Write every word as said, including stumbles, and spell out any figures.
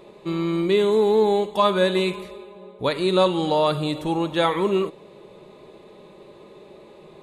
من قبلك وإلى الله ترجع الأمور